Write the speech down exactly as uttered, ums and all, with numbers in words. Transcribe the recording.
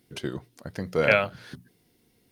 too. I think that yeah.